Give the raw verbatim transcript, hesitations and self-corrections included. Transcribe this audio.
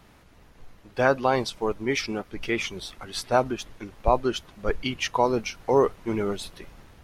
Deadlines for admission applications are established and published by each college or university.